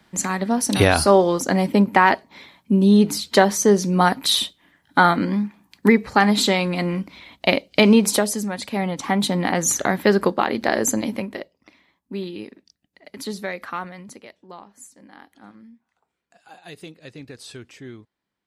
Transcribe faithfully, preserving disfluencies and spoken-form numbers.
inside of us and yeah. our souls. And I think that needs just as much um, replenishing, and it, it needs just as much care and attention as our physical body does. And I think that we, it's just very common to get lost in that. Um, I think, I think that's so true.